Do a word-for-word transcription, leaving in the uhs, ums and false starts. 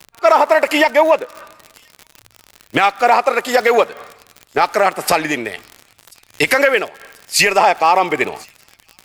අක්කර හතරට කීයක් ගෙව්වද? මේ අක්කර හතරට කීයක් ගෙව්වද? මේ අක්කර හතරට සල්ලි දෙන්නේ නැහැ. එකඟ වෙනවා. සියයට දහයක් ආරම්භ දෙනවා.